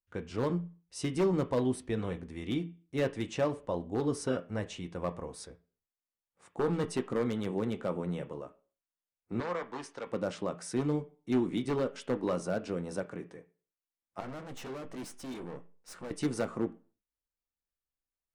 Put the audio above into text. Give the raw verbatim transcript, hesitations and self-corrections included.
Джон сидел на полу спиной к двери и отвечал вполголоса на чьи-то вопросы. В комнате кроме него никого не было. Нора быстро подошла к сыну и увидела, что глаза Джонни закрыты. Она начала трясти его, схватив за хруп.